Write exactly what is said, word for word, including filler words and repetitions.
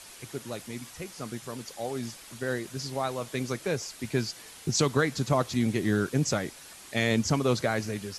it could like maybe take something from. It's always very, this is why I love things like this, because it's so great to talk to you and get your insight. And some of those guys, they just